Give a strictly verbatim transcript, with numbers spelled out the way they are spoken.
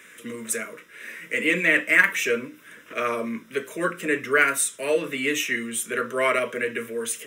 moves out. And in that action, um, the court can address all of the issues that are brought up in a divorce case.